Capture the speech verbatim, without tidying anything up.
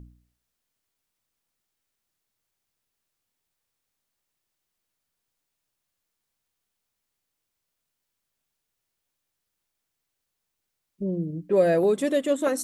嗯，对，我觉得就算是